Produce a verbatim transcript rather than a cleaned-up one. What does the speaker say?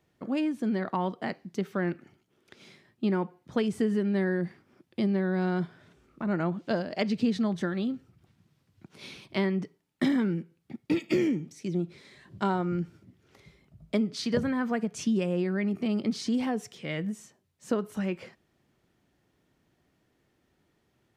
ways, and they're all at different, you know, places in their, in their, uh, I don't know, uh, educational journey. And, excuse me. Um, and she doesn't have like a T A or anything, and she has kids. So it's like,